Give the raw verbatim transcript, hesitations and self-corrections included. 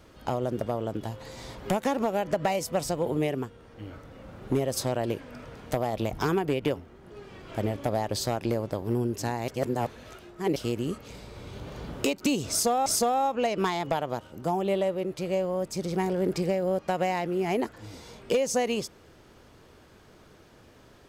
औलन्त बाउलन्त भर्खर भर्खर त बाइस वर्षको उमेरमा मेरो छोराले तपाईँहरूले आमा भेट्यौँ भनेर तपाईँहरू सर ल्याउँदा हुनुहुन्छ अनिखेरि यति सब सबलाई माया बराबर गाउँलेलाई पनि ठिकै हो छिरिमागलाई पनि ठिकै हो तपाईँ हामी होइन यसरी